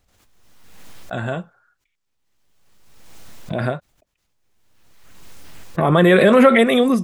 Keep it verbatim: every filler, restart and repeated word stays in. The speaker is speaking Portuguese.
Aham, aham. Ah, maneiro. Eu não joguei nenhum dos